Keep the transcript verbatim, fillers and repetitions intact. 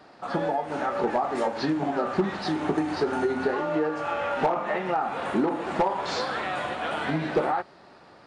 Zum Morgen Akrobatik auf siebenhundertfünfzig Kubikzentimeter Indien von England, Luke Fox, die drei.